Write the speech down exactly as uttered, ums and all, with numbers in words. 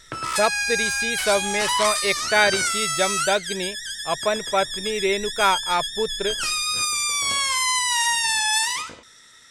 सप्तऋषि सबमे सँ एकटा ऋषि जमदग्नि अपन पत्नी रेणुका आ पुत्र